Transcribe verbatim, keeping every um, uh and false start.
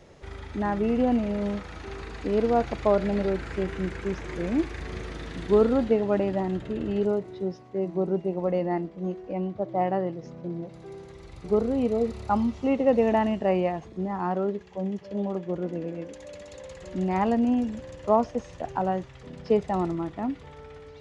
నా వీడియో నేను ఏరువాక పౌర్ణమి రోజు చేసి చూస్తే గొర్రు దిగబడేదానికి ఈరోజు చూస్తే గొర్రు దిగబడేదానికి మీకు ఎంత తేడా తెలుస్తుంది. గొర్రు ఈరోజు కంప్లీట్గా దిగడానికి ట్రై చేస్తుంది, ఆ రోజు కొంచెం కూడా గొర్రు దిగలేదు. నేలని ప్రాసెస్ అలా చేసామన్నమాట.